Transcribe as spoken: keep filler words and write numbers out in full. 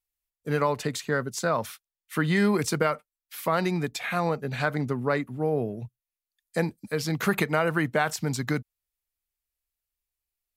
and it all takes care of itself. For you, it's about finding the talent and having the right role. And as in cricket, not every batsman's a good